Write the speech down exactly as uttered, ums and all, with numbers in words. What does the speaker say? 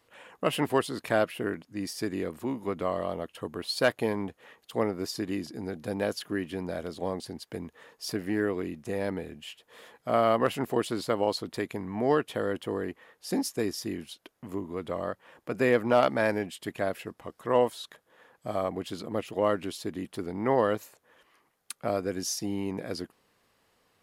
Russian forces captured the city of Vuhledar on October second. It's one of the cities in the Donetsk region that has long since been severely damaged. Uh, Russian forces have also taken more territory since they seized Vuhledar, but they have not managed to capture Pokrovsk, uh, which is a much larger city to the north uh, that is seen as a